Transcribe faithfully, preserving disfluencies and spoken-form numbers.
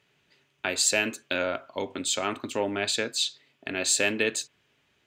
I send an open sound control message and I send it